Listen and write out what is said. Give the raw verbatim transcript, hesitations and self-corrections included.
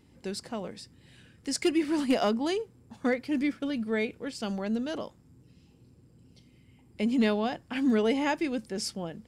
those colors. This could be really ugly, or it could be really great, or somewhere in the middle. And you know what? I'm really happy with this one.